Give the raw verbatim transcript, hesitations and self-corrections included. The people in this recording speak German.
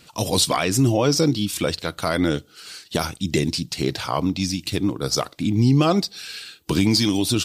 auch aus Waisenhäusern, die vielleicht gar keine ja Identität haben, die sie kennen oder sagt ihnen niemand, bringen sie in russische